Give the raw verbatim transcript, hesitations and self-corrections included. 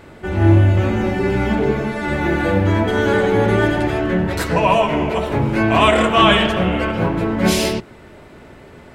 Komm, arbeite!